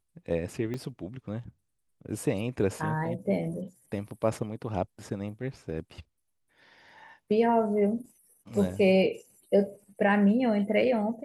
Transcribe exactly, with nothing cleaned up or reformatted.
É serviço público, né? Você entra assim, o Ah, tempo, o entendo. tempo passa muito rápido, você nem percebe. Pior, viu? É. Porque eu, para mim, eu entrei ontem.